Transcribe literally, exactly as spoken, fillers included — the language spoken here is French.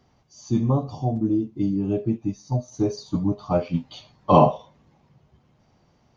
Ses mains tremblaient et il répétait sans cesse ce mot tragique: or.